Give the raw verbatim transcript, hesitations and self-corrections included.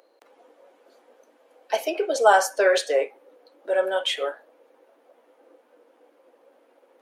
I think it was last Thursday, but I'm not sure.